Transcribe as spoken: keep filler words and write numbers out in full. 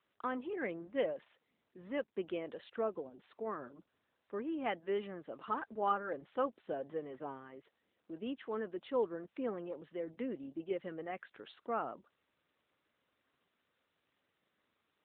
On hearing this, Zip began to struggle and squirm, for he had visions of hot water and soap suds in his eyes, with each one of the children feeling it was their duty to give him an extra scrub.